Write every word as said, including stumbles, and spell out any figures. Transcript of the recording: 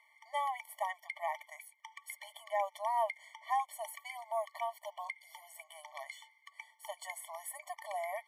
Now it's time to practice. Speaking out loud helps us feel more comfortable using English. So just listen to Claire